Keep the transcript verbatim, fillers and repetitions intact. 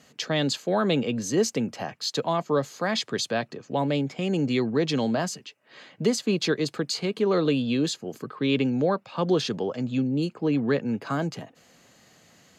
transforming existing text to offer a fresh perspective while maintaining the original message. This feature is particularly useful for creating more publishable and uniquely written content.